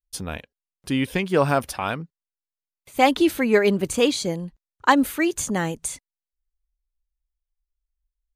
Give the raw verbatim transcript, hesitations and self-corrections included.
tonight. Do you think you'll have time? Thank you for your invitation. I'm free tonight.